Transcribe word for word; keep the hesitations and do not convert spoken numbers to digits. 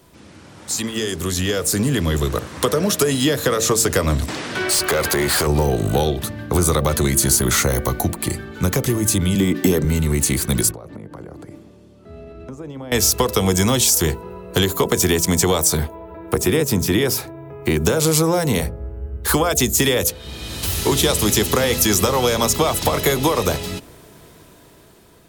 Семья и друзья оценили мой выбор, потому что я хорошо сэкономил. С картой Hello World вы зарабатываете, совершая покупки, накапливаете мили и обмениваете их на бесплатные полеты. Занимаясь спортом в одиночестве, легко потерять мотивацию, потерять интерес и даже желание. Хватит терять! Участвуйте в проекте «Здоровая Москва» в парках города.